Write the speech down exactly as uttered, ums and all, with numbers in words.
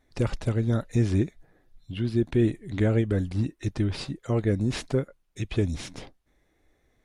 Terterien aisé, Giuseppe Garibaldi était aussi organiste et pianiste.